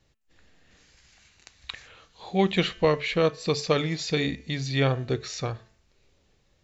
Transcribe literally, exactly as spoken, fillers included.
Хочешь пообщаться с Алисой из Яндекса?